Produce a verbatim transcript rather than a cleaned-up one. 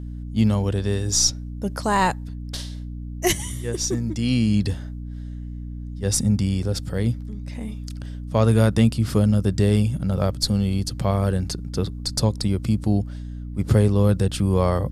You know what it is. The clap. Yes, indeed. Yes, indeed. Let's pray. Okay. Father God, thank you for another day, another opportunity to pod and to, to, to talk to your people. We pray, Lord, that you are